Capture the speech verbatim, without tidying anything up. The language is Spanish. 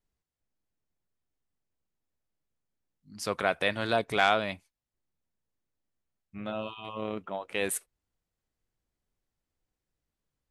Sócrates no es la clave. No, como que es.